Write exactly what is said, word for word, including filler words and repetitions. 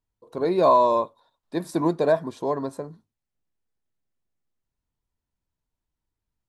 بطارية تفصل وانت رايح مشوار مثلا.